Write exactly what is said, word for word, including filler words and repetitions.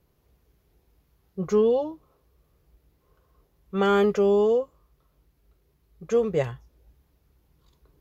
Dru, Mandro, Drumbia.